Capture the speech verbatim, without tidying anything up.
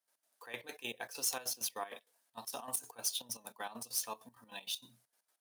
Craig McGee exercised his right not to answer questions on the grounds of self-incrimination.